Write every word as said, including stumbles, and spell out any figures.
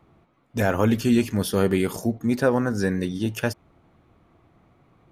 در حالی که یک مصاحبهی خوب میتواند زندگی کسی